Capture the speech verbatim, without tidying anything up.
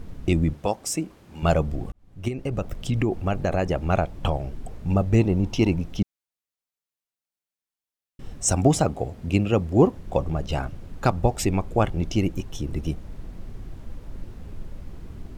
e wi boksi marabuor. Gin e bath kido mar daraja maratong ma bende nitiere gi kido. Sambusa go gin rabuor kod majan, ka boksi makwar nitiere e kindgi.